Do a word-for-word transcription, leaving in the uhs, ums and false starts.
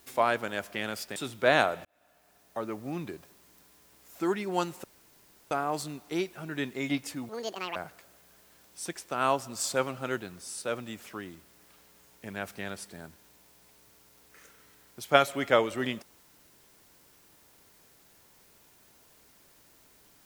five in Afghanistan. Just as bad are the wounded. thirty-one thousand eight hundred eighty-two wounded in Iraq. six thousand seven hundred seventy-three in Afghanistan. This past week I was reading